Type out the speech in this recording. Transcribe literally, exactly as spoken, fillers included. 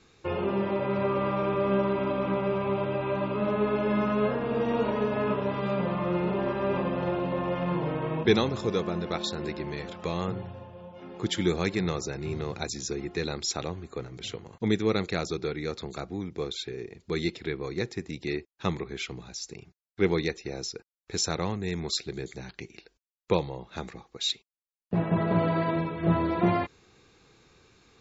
به نام خداوند بخشنده مهربان. کوچولوهای نازنین و عزیزای دلم سلام میکنم به شما. امیدوارم که عزاداریاتون قبول باشه. با یک روایت دیگه همراه شما هستیم. روایتی از پسران مسلم بن عقیل. با ما همراه باشین.